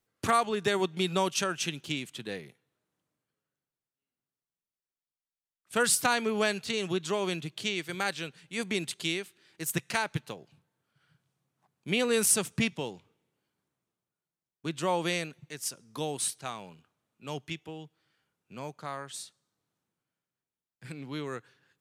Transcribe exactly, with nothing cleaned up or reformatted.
probably there would be no church in Kyiv today. First time we went in, we drove into Kyiv. Imagine, you've been to Kyiv. It's the capital. Millions of people. We drove in. It's a ghost town. No people, no cars. And we were